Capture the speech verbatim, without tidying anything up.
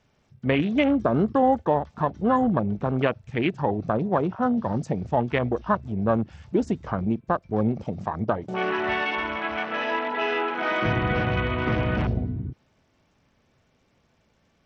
美英等多國及歐盟近日企圖詆毀香港情況嘅抹黑言論，表示強烈不滿同反對。